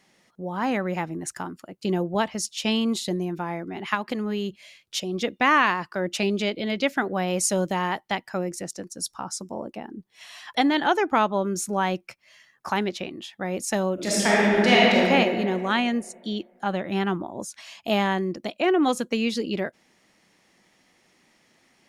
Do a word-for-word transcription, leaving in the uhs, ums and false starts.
why are we having this conflict? You know, what has changed in the environment? How can we change it back or change it in a different way so that that coexistence is possible again? And then other problems like climate change, right? So just trying to predict, okay, you know, lions eat other animals, and the animals that they usually eat are